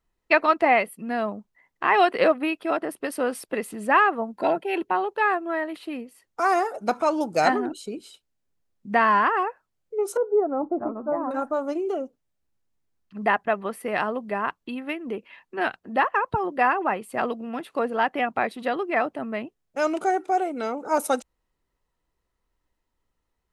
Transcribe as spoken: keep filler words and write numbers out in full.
que acontece? Não. Aí outra- eu vi que outras pessoas precisavam, coloquei ele para alugar no L X. Ah, é? Dá pra alugar no Aham. X? Dá Não sabia, não. pra Pensei que só alugar. dava pra vender. Dá para você alugar e vender. Não, dá para alugar, uai. Você aluga um monte de coisa lá, tem a parte de aluguel também. Eu nunca reparei, não. Ah, só